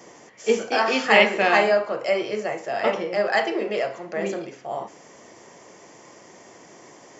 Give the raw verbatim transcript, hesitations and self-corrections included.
It's it is high, nicer. Higher quality and it is nicer. Okay. And, and I think we made a comparison we, before.